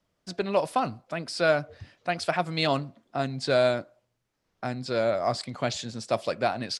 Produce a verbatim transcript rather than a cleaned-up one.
It's been a lot of fun. Thanks, uh, thanks for having me on and uh, and uh, asking questions and stuff like that. And it's